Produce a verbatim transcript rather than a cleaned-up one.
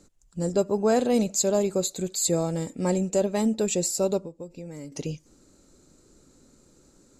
Nel dopoguerra iniziò la ricostruzione, ma l'intervento cessò dopo pochi metri.